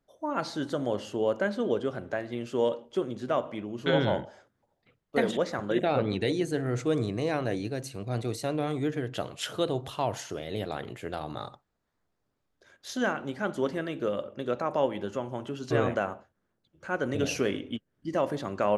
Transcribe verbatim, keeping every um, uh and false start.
话是这么说，但是我就很担心说，就你知道，比如说哈，嗯。对，但是我想的，知道你的意思是说，你那样的一个情况，就相当于是整车都泡水里了，你知道吗？是啊，你看昨天那个那个大暴雨的状况就是这样对的啊，它的那个对水已积到非常高